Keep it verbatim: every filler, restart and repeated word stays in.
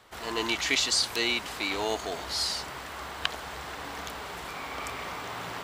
and a nutritious feed for your horse.